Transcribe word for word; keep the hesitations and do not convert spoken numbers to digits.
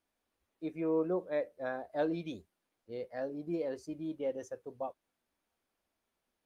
if you look at uh, L E D, okay, L E D, L C D dia ada satu bulb.